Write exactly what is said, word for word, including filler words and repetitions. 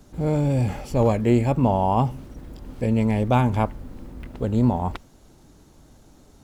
สวัสดีครับหมอเป็นยังไงบ้างครับวันนี้หมอ